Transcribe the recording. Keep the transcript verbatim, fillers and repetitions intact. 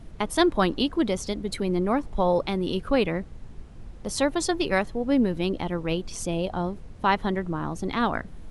At some point equidistant between the North Pole and the equator, the surface of the Earth will be moving at a rate, say, of five hundred miles an hour.